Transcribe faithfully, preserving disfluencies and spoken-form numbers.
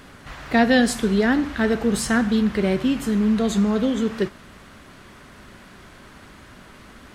Cada estudiant ha de cursar vint crèdits en un dels mòduls optatius.